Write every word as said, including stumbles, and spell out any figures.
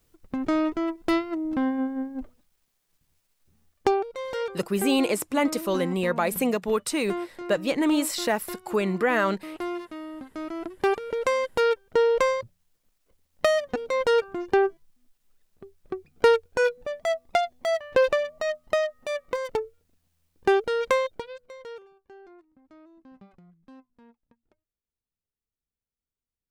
The cuisine is plentiful in nearby Singapore too, but Vietnamese chef Quinn Brown